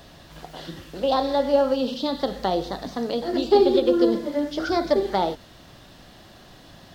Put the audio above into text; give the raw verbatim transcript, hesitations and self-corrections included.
alla vi har ju känner på sig som vi kan det kunde så känner på sig